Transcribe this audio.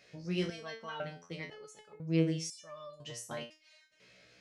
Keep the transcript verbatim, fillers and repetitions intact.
really like loud and clear that was like a really strong, just like